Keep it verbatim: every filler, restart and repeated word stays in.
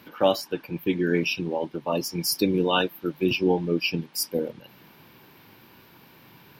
across the configuration while devising stimuli for visual motion experiment.